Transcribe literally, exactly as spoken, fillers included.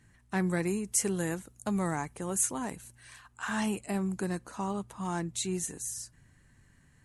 I'm ready to live a miraculous life. I am going to call upon Jesus.